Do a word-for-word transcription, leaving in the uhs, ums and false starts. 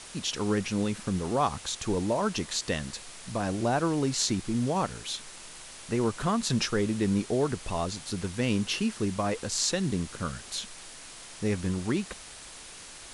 reached originally from the rocks to a large extent by laterally seeping waters. They were concentrated in the ore deposits of the vein chiefly by ascending currents. They have been re